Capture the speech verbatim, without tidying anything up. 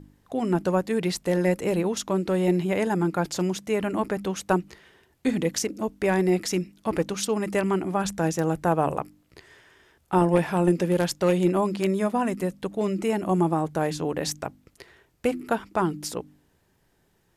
Kunnat ovat yhdistelleet eri uskontojen ja elämänkatsomustiedon opetusta yhdeksi oppiaineeksi opetussuunnitelman vastaisella tavalla. Aluehallintovirastoihin onkin jo valitettu kuntien omavaltaisuudesta. Pekka Pantsu.